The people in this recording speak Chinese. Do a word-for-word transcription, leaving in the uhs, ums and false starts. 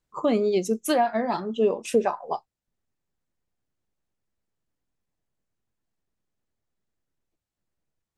困意，就自然而然的就有睡着了。